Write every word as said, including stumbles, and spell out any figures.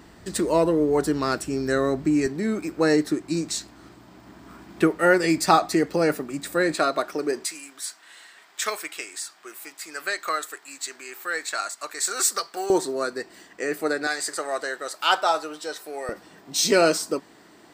to all the rewards in my team, there will be a new way to each to earn a top tier player from each franchise by collecting a team's trophy case with fifteen event cards for each N B A franchise. Okay, so this is the Bulls one, and for the ninety-six overall Derrick Rose. I thought it was just for just the